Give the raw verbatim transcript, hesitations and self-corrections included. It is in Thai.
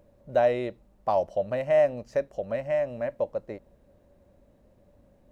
ไดเป่าผมให้แห้งเช็ดผมให้แห้งไหมปกติ